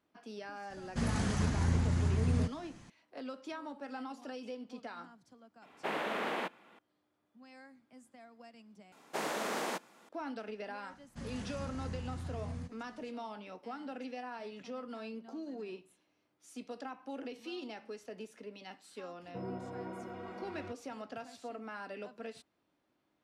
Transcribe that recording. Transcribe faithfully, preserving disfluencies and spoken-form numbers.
Al grande dibattito politico. Noi eh, lottiamo per la nostra identità. Quando arriverà il giorno del nostro matrimonio? Quando arriverà il giorno in cui si potrà porre fine a questa discriminazione? Come possiamo trasformare l'oppressione?